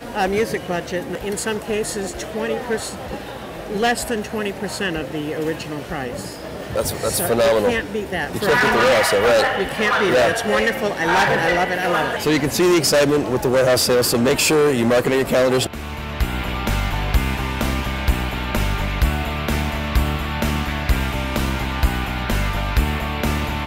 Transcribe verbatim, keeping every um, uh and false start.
A music budget, in some cases, twenty percent, less than twenty percent of the original price. That's that's so phenomenal. You can't beat that. You can't beat the warehouse sale, right? You can't beat yeah. it. It's wonderful. I love it. I love it. I love it. So you can see the excitement with the warehouse sale. So make sure you mark it on your calendars.